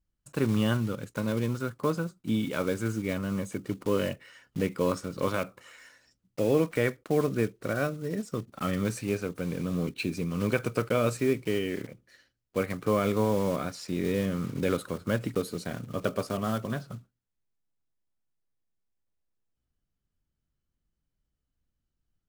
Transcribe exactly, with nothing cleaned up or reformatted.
streameando, están abriendo esas cosas y a veces ganan ese tipo de, de cosas. O sea, todo lo que hay por detrás de eso, a mí me sigue sorprendiendo muchísimo. ¿Nunca te ha tocado así de que, por ejemplo, algo así de, de los cosméticos? O sea, ¿no te ha pasado nada con eso?